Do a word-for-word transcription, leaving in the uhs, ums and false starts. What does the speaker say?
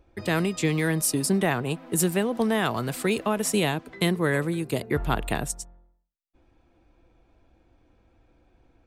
Downey Junior and Susan Downey is available now on the free Odyssey app and wherever you get your podcasts.